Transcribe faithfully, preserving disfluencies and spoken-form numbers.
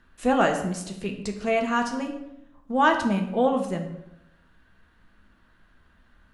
"Fellows," Mister Fink declared heartily. "White men, all of them."